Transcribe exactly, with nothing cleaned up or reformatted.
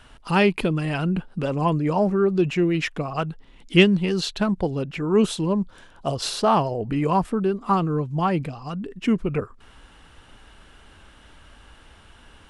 I command that on the altar of the Jewish God, in his temple at Jerusalem, a sow be offered in honor of my god, Jupiter.